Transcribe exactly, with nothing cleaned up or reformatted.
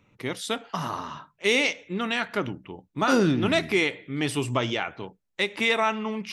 ah. e non è accaduto. Ma uh. non è che mi sono sbagliato, è che era annunciato